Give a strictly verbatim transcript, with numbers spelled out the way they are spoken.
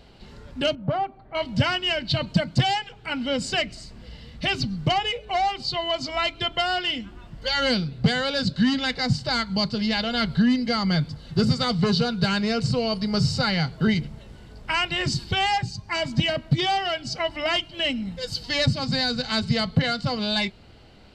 The book of Daniel chapter ten and verse six. His body also was like the barley. Beryl. Beryl is green like a stark bottle. He had on a green garment. This is a vision Daniel saw of the Messiah. Read. And his face as the appearance of lightning. His face was as, as the appearance of lightning.